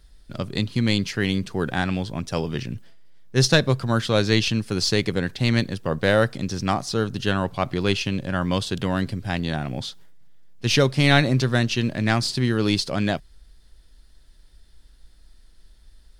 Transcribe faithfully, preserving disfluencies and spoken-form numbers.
of inhumane treating toward animals on television. This type of commercialization for the sake of entertainment is barbaric and does not serve the general population and our most adoring companion animals. The show Canine Intervention, announced to be released on Netflix